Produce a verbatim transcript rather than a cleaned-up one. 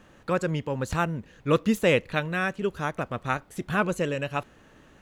ก็จะมีโปรโมชั่นลดพิเศษครั้งหน้าที่ลูกค้ากลับมาพัก สิบห้าเปอร์เซ็นต์ เลยนะครับ